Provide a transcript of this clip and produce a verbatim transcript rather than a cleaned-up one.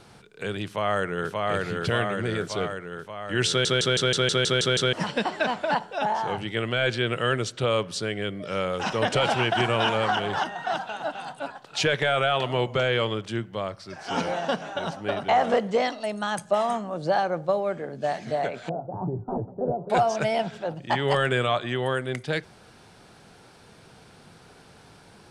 And he fired her, fired her, turned to me and said, "You're saying, say, say, say, say, say, say, say." So if you can imagine Ernest Tubb singing, uh, "Don't touch me if you don't love me," check out Alamo Bay on the jukebox. It's, uh, it's me doing Evidently, it. My phone was out of order that day. I put a phone in for that. You weren't in. You weren't in Texas.